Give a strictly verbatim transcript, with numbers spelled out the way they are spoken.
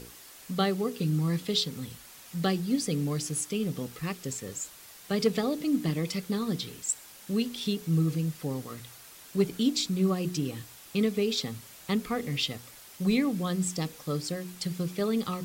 By working more efficiently, by using more sustainable practices, by developing better technologies, we keep moving forward. With each new idea, innovation, and partnership, we're one step closer to fulfilling our